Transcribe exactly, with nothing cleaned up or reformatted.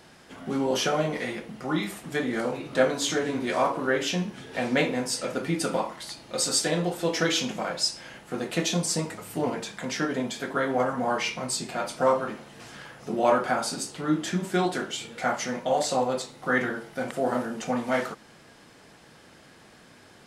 We will be showing a brief video demonstrating the operation and maintenance of the Pizza Box, a sustainable filtration device for the kitchen sink effluent contributing to the greywater marsh on Seacat's property. The water passes through two filters, capturing all solids greater than four hundred twenty microns.